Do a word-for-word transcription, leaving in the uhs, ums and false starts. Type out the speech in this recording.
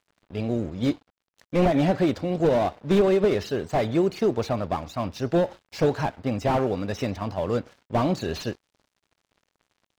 零五五一。另外，您还可以通过 V O A 卫视在 YouTube 上的网上直播收看并加入我们的现场讨论，网址是